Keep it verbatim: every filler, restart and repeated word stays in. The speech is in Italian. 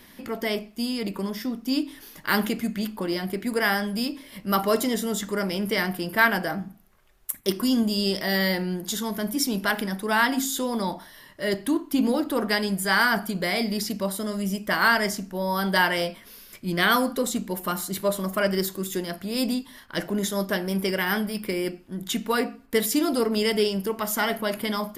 protetti, riconosciuti, anche più piccoli, anche più grandi, ma poi ce ne sono sicuramente anche in Canada. E quindi ehm, ci sono tantissimi parchi naturali, sono eh, tutti molto organizzati, belli, si possono visitare, si può andare in auto, si, può fa si possono fare delle escursioni a piedi, alcuni sono talmente grandi che ci puoi persino dormire dentro, passare qualche notte